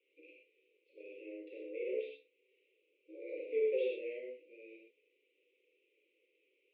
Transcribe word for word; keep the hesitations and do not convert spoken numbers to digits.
one hundred ten meters. I got a few fish in there. Uh,